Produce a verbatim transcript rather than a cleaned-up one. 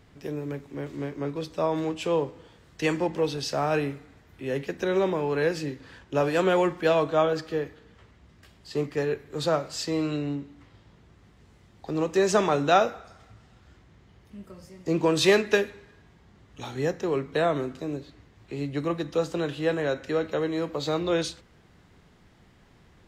¿Entiendes? Me, me, me ha costado mucho tiempo procesar y, y hay que tener la madurez. Y la vida me ha golpeado cada vez que, sin querer, o sea, sin... Cuando no tienes esa maldad, inconsciente. inconsciente, la vida te golpea, ¿me entiendes? Y yo creo que toda esta energía negativa que ha venido pasando es